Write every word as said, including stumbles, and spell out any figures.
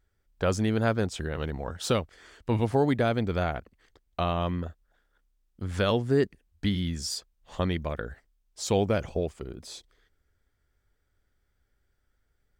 Doesn't even have Instagram anymore. So, but before we dive into that, um, Velvet Bees honey butter sold at Whole Foods.